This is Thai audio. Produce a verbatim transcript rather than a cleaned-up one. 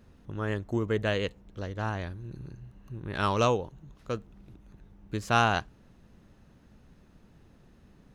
ทำไมอย่างกูไปไดเอทอะไรได้อะไม่เอาแล้วก็พิซซ่า